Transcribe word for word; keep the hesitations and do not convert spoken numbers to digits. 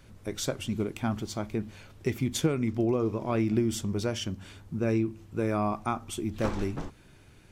exceptionally good at counter-attacking. If you turn your ball over, that is lose some possession, they they are absolutely deadly.